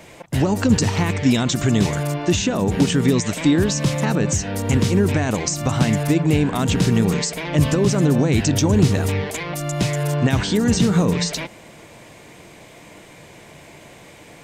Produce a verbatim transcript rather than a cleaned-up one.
Welcome to Hack the Entrepreneur, the show which reveals the fears, habits, and inner battles behind big-name entrepreneurs and those on their way to joining them. Now here is your host.